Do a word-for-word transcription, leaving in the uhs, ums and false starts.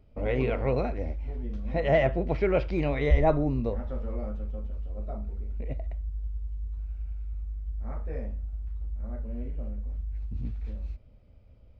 No me digas, Roda. El pulpo se lo esquino, era bundo.